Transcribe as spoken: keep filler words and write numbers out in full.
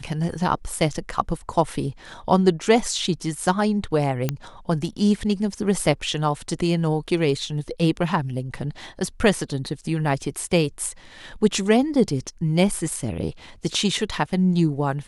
and had upset a cup of coffee on the dress she designed wearing on the evening of the reception after the inauguration of Abraham Lincoln as President of the United States, which rendered it necessary that she should have a new one